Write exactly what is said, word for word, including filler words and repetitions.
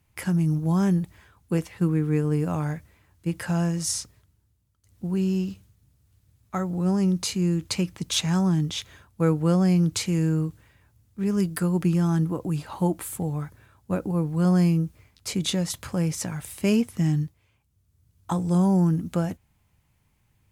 becoming one with who we really are, because we are willing to take the challenge. We're willing to really go beyond what we hope for, what we're willing to just place our faith in alone, but